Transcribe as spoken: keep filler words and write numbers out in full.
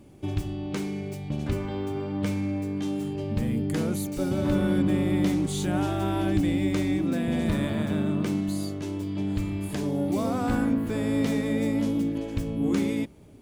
Make us burning, shining lamps. For one thing